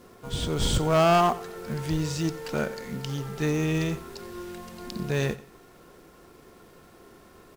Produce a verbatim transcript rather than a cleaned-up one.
Ce soir, visite guidée des